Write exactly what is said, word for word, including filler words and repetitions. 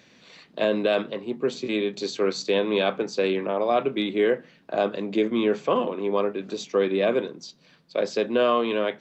And um, and he proceeded to sort of stand me up and say, "You're not allowed to be here, um, and give me your phone." He wanted to destroy the evidence. So I said, "No, you know, I